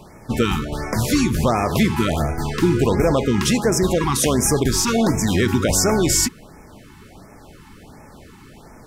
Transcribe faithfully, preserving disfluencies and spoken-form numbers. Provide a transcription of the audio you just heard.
Viva a Vida, um programa com dicas e informações sobre saúde, educação e ciência.